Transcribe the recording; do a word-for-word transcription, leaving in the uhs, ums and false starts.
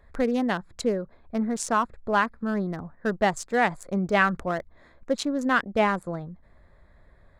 Pretty enough, too, in her soft black merino, her best dress in Downport, but she was not dazzling.